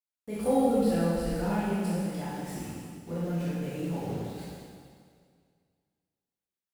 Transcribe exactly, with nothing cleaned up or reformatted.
They call themselves the Guardians of the Galaxy, well under the A-holes.